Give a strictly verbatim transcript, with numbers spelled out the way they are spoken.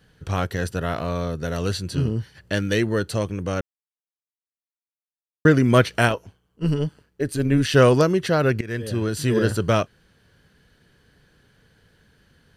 podcast that I uh that I listened to, mm-hmm. and they were talking about really much out. Mm-hmm. It's a new show. Let me try to get into yeah. it, see yeah. what it's about.